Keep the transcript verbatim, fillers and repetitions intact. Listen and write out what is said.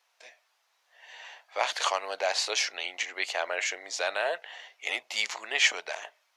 وقتی خانم دستاشون اینجوری به کمرشون میزنن یعنی دیوونه شدن.